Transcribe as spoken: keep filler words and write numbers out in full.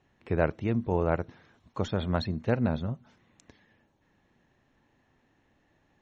que dar tiempo o dar cosas más internas, ¿no?